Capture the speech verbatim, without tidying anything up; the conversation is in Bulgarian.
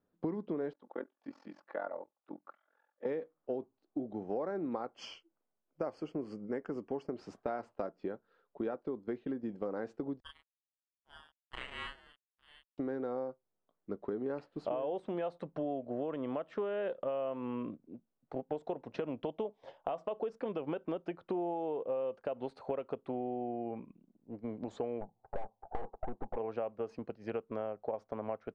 първото нещо, което ти си изкарал тук, е от уговорен матч. Да, всъщност, нека започнем с тая статия, която е от две хиляди и дванадесета година. Сме на... На кое място сме? А, осмо място по уговорени матчове, ам, по, по-скоро по чернотото. Аз това, което искам да вметна, тъй като а, така, доста хора като особено които продължават да симпатизират на класата на мачовете